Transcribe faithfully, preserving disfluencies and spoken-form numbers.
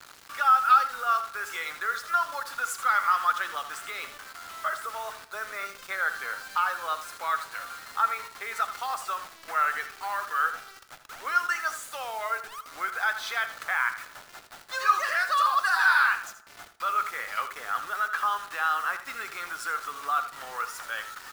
God, I love this game. There's no word to describe how much I love this game. First of all, the main character. I love Sparkster. I mean, he's a possum wearing an armor, wielding a sword with a jetpack. You, you can't do that! But okay, okay, I'm gonna calm down. I think the game deserves a lot more respect.